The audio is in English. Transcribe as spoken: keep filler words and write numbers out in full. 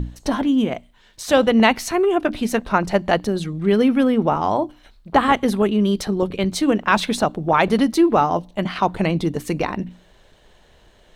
study it. So the next time you have a piece of content that does really, really well, that is what you need to look into and ask yourself, why did it do well? And how can I do this again?